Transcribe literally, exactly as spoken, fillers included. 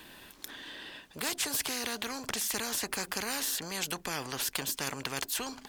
Гатчинский аэродром простирался как раз между Павловским старым дворцом